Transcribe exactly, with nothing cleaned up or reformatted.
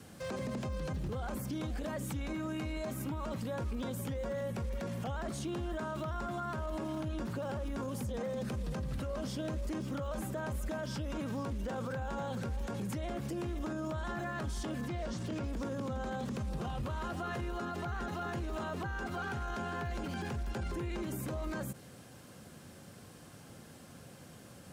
Глазки красивые смотрят мне след, очаровала улыбкою всех. Кто же ты, просто скажи, будь добра, где ты была раньше, где ж ты была? Ла-бабай, ла-бабай, ла-бабай, ты словно...